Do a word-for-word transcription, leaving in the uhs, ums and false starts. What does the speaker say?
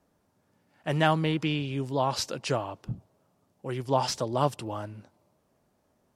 And now maybe you've lost a job, or you've lost a loved one,